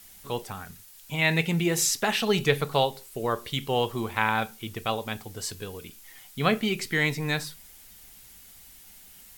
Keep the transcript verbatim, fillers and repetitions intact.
time. And it can be especially difficult for people who have a developmental disability. You might be experiencing this